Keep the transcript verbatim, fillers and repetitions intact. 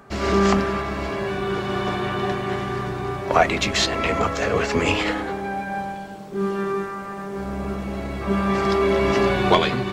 Why did you send him up there with me? Welling.